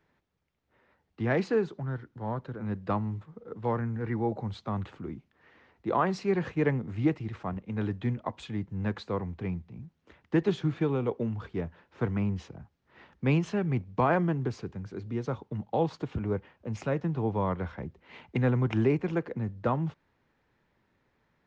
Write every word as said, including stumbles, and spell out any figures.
Die huise is onder water in 'n dam waarin riool konstant vloei. Die A N C-regering weet hiervan en hulle doen absoluut niks daaromtrent nie. Dit is hoeveel hulle omgee vir mense. Mense met baie min besittings is besig om alles te verloor, insluitend hul waardigheid, en hulle moet letterlik in 'n dam